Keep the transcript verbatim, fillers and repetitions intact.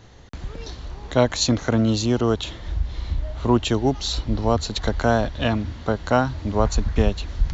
как синхронизировать fruity loops двадцать какая эм пэ ка двадцать пять